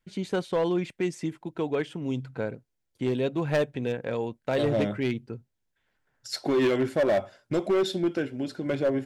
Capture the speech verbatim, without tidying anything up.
artista solo específico que eu gosto muito, cara. Que ele é do rap, né? É o Tyler, The Aham. Creator. Se co- Já ouvi falar. Não conheço muitas músicas, mas já ouvi